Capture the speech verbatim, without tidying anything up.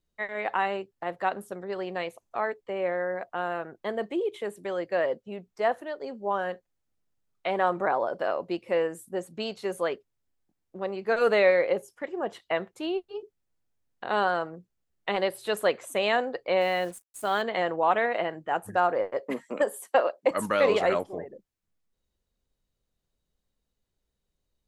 I I've gotten some really nice art there, um, and the beach is really good. You definitely want an umbrella though, because this beach is like, when you go there, it's pretty much empty, um, and it's just like sand and sun and water, and that's about it. So it's Umbrellas pretty isolated. Helpful.